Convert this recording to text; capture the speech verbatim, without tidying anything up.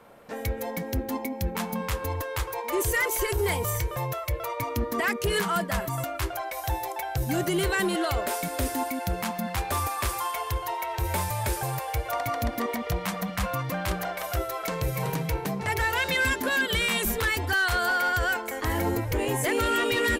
The same sickness that kill others, you deliver me, Lord. They got a miracle is my God. I will praise Him. They got a miracle.